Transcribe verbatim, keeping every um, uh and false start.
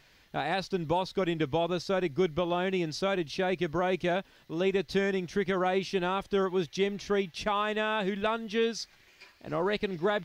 Uh, Aston Boss got into bother, so did Good Baloney, and so did Shaker Breaker. Leader turning Trickeration. After it was Gem Tree China, who lunges, and I reckon grab